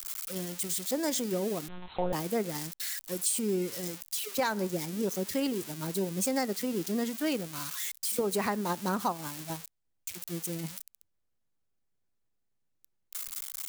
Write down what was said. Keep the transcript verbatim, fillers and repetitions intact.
呃，就是真的是由我们后来的人，呃，去呃去这样的演绎和推理的吗？就我们现在的推理真的是对的吗？其实我觉得还蛮蛮好玩的，对对对。